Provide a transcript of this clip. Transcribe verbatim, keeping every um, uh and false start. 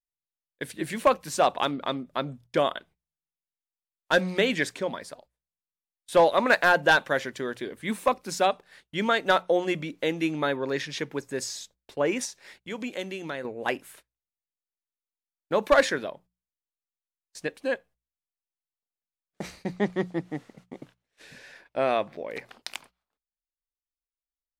If if you fuck this up, I'm I'm I'm done. I may just kill myself. So I'm going to add that pressure to her too. If you fuck this up, you might not only be ending my relationship with this place, you'll be ending my life. No pressure though. Snip, snip. Oh boy.